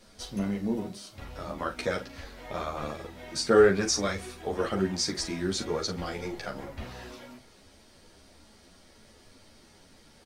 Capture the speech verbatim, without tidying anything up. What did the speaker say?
Many moods. Uh, Marquette uh, started its life over one hundred sixty years ago as a mining town.